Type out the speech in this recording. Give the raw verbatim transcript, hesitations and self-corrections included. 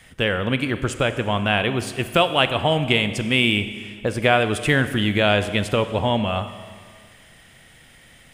there. Let me get your perspective on that. It was it felt like a home game to me as a guy that was cheering for you guys against Oklahoma.